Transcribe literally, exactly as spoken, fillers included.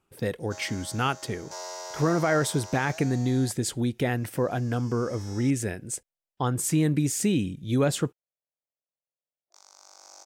it or choose not to. Coronavirus was back in the news this weekend for a number of reasons. On C N B C, U S